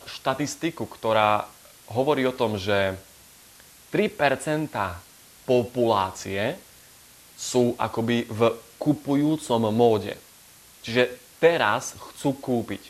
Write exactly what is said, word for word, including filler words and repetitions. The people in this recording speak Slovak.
štatistiku, ktorá hovorí o tom, že tri percentá populácie sú akoby v kupujúcom móde. Čiže teraz chcú kúpiť.